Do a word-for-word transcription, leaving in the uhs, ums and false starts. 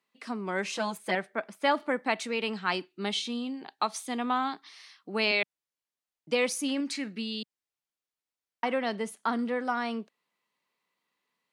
commercial self self-perpetuating hype machine of cinema where there seemed to be, I don't know, this underlying